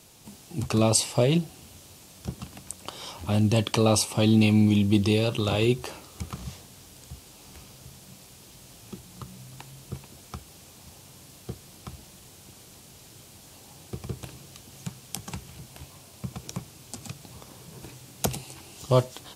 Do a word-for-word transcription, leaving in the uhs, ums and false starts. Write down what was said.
class file, and that class file name will be there like what